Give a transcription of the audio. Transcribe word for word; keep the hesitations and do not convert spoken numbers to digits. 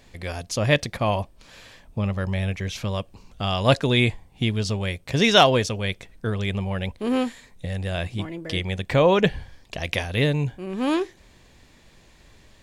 my God. So I had to call one of our managers, Philip. Uh, luckily, he was awake, because he's always awake early in the morning. Mm-hmm. And uh, he gave me the code. I got in. Mm-hmm.